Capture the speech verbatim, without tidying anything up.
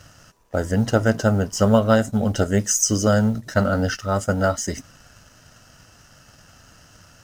Bei Winterwetter mit Sommerreifen unterwegs zu sein, kann eine Strafe nach sich ziehen.